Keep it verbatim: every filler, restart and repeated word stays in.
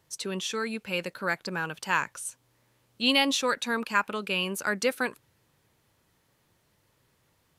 to ensure you pay the correct amount of tax. Yen short-term capital gains are different